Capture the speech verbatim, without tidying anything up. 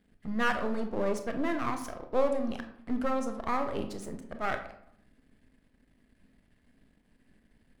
and not only boys but men also, old and young, and girls of all ages into the bargain.